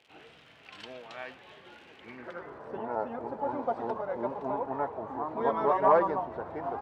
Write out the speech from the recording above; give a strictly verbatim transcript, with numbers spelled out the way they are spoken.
Señor, señor, ¿se puede hacer un pasito para acá, por favor? Una confusión. No hay en sus agendas.